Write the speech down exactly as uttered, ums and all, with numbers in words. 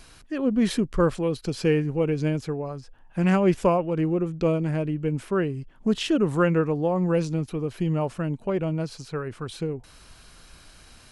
It would be superfluous to say what his answer was, and how he thought what he would have done had he been free, which should have rendered a long residence with a female friend quite unnecessary for Sue.